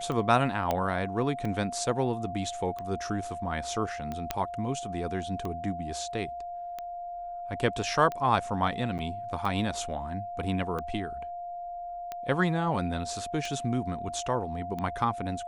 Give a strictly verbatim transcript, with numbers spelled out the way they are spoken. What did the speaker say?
of about an hour, I had really convinced several of the beast folk of the truth of my assertions and talked most of the others into a dubious state. I kept a sharp eye for my enemy, the hyena swine, but he never appeared. Every now and then a suspicious movement would startle me, but my confidence